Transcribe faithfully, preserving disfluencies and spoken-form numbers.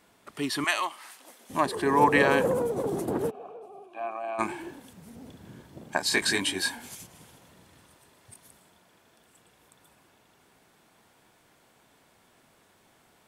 a piece of metal, nice clear audio, down around at six inches.